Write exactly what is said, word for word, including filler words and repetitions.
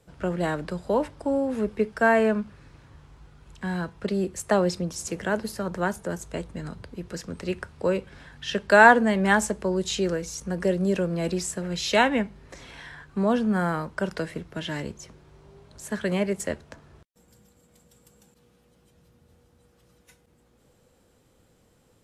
Отправляем в духовку, выпекаем при ста восьмидесяти градусах двадцать-двадцать пять минут. И посмотри, какое шикарное мясо получилось. На гарнир у меня рис с овощами. Можно картофель пожарить. Сохраняй рецепт.